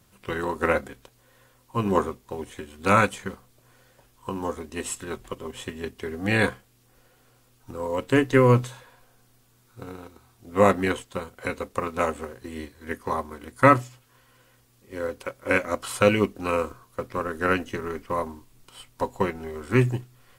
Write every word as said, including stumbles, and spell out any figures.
кто его грабит. Он может получить сдачу, он может десять лет потом сидеть в тюрьме. Но вот эти вот э, два места, это продажа и реклама лекарств, и это абсолютно, которое гарантирует вам спокойную жизнь,